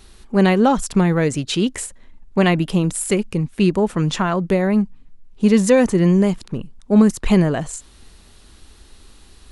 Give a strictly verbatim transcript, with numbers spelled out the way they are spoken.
When I lost my rosy cheeks, when I became sick and feeble from childbearing, he deserted and left me, almost penniless.